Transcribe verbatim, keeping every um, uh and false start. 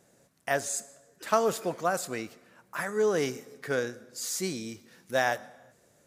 As Tyler spoke last week, I really could see that